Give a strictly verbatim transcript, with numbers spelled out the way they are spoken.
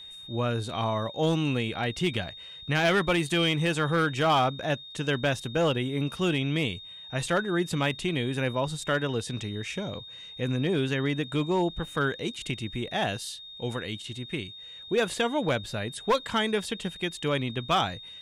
was our only I T guy. Now everybody's doing his or her job at to their best ability, including me. I started to read some I T news, and I've also started to listen to your show. In the news, I read that Google will prefer H T T P S over H T T P. We have several websites. What kind of certificates do I need to buy?